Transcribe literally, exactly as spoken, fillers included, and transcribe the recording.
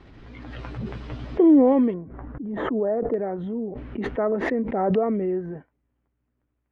Um homem de suéter azul estava sentado à mesa.